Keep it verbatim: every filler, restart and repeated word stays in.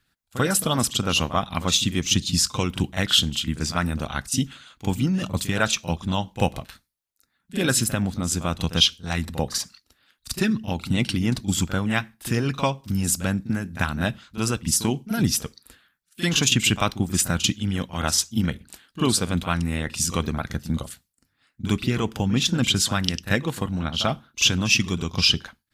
Twoja strona sprzedażowa, a właściwie przycisk Call to Action, czyli wezwania do akcji, powinny otwierać okno pop-up. Wiele systemów nazywa to też lightbox. W tym oknie klient uzupełnia tylko niezbędne dane do zapisu na listę. W większości przypadków wystarczy imię oraz e-mail, plus ewentualnie jakieś zgody marketingowe. Dopiero pomyślne przesłanie tego formularza przenosi go do koszyka.